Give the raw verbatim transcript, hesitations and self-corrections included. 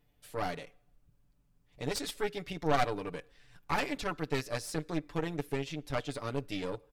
Friday. And this is freaking people out a little bit. I interpret this as simply putting the finishing touches on a deal